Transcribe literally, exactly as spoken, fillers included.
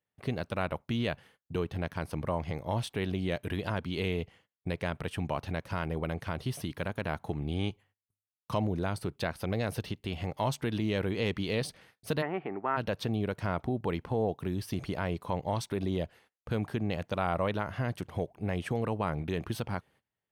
ขึ้นอัตราดอกเบี้ยโดยธนาคารสำรองแห่งออสเตรเลียหรือ อาร์ บี เอ ในการประชุมบอร์ดธนาคารในวันอังคารที่สี่กรกฎาคมนี้ข้อมูลล่าสุดจากสำนักงานสถิติแห่งออสเตรเลียหรือ เอ บี เอส แสดงให้เห็นว่าดัชนีราคาผู้บริโภคหรือ ซี พี ไอ ของออสเตรเลียเพิ่มขึ้นในอัตราร้อยละ ห้าจุดหก ในช่วงระหว่างเดือนพฤษภาคม